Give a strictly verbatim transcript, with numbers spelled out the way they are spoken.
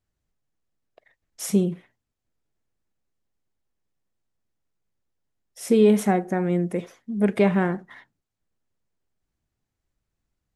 Sí, sí, exactamente. Porque, ajá,